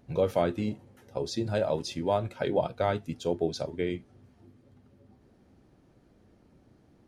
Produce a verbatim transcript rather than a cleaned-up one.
唔該快啲，頭先喺牛池灣啟華街跌左部手機